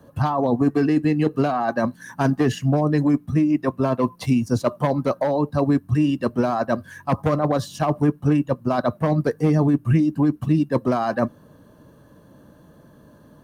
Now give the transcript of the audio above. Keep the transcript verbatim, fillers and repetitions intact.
power. We believe in your blood. Um, and this morning we plead the blood of Jesus. Upon the altar we plead the blood. Um, upon ourselves we plead the blood. Upon the air we breathe we plead the blood. Um,